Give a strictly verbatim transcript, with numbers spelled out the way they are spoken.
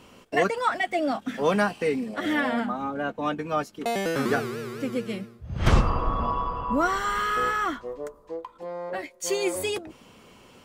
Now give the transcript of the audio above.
Nak oh, tengok, nak tengok. Oh, nak tengok. Oh, maaflah, korang dengar sikit. Sekejap. Okey, okey, okey. Wah! Eh, cheesy.